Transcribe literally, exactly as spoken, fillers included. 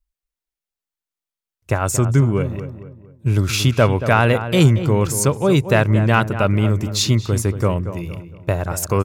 Caso due. L'uscita vocale è in corso o è terminata da meno di cinque secondi. Per ascoltare